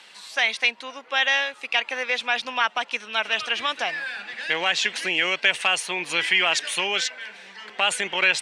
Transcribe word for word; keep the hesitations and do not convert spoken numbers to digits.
Sens tem tudo para ficar cada vez mais no mapa aqui do Nordeste Transmontano. Eu acho que sim, eu até faço um desafio às pessoas que passem por esta